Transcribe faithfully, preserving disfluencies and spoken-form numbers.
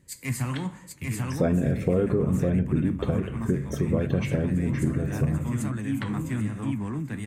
Seine Erfolge und seine Beliebtheit führten zu weiter steigenden Schülerzahlen.